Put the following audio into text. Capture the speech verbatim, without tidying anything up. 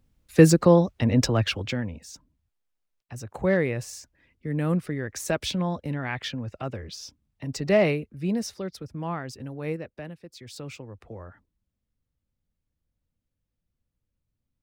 physical and intellectual journeys. As Aquarius, you're known for your exceptional interaction with others. And today, Venus flirts with Mars in a way that benefits your social rapport.